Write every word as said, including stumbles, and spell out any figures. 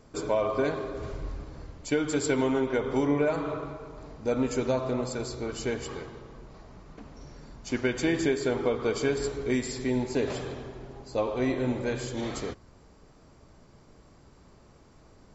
desparte, cel ce se mănâncă pururea, dar niciodată nu se sfârșește, ci pe cei ce se împărtășesc îi sfințește sau îi înveșnicește.